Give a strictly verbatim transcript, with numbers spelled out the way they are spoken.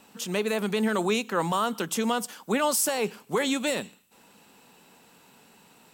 and maybe they haven't been here in a week or a month or two months, we don't say, where you been?